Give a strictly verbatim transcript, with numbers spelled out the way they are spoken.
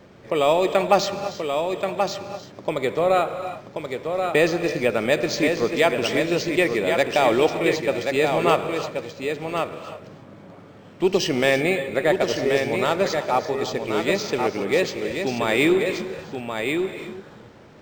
Το λαό ήταν βάσιμο. Το λαό ήταν βάσιμο. Ακόμα και τώρα, ακόμα και τώρα παίζεται στην καταμέτρηση η πρωτιά του ΣΥΡΙΖΑ στην Κέρκυρα. δέκα ολόκληρες εκατοστιαίες μονάδες. Τούτο σημαίνει δέκα εκατοστιαίες μονάδες από τις εκλογές, τις ευρωεκλογές του Μαΐου, του Μαΐου